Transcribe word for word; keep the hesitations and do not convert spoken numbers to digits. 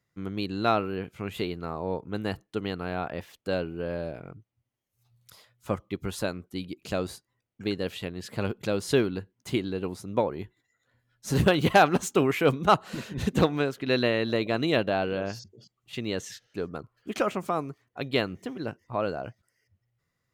millar från Kina, och med netto menar jag efter eh, fyrtio procent i klaus, vidareförsäljningsklausul till Rosenborg. Så det var en jävla stor summa de skulle lä- lägga ner där, eh, kinesisk klubben. Det är klart som fan agenten vill ha det där.